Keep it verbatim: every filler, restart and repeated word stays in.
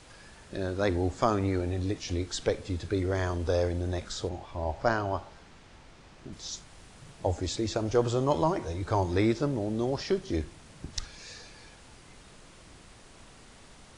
You know, they will phone you and literally expect you to be round there in the next sort of half hour. It's obviously, some jobs are not like that. You can't leave them, or nor should you.